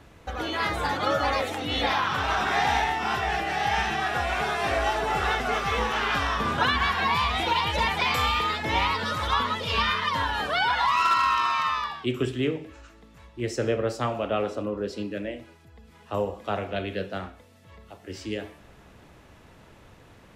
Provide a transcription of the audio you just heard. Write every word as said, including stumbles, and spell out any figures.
Ikus liu, ia celebração badala sanur resindane, hau karagali datang, aprecia.